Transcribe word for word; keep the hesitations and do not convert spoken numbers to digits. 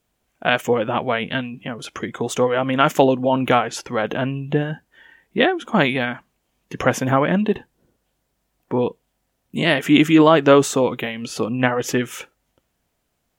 uh, for it that way, and you know, it was a pretty cool story. I mean, I followed one guy's thread, and uh, yeah, it was quite uh, depressing how it ended. But yeah, if you if you like those sort of games, sort of narrative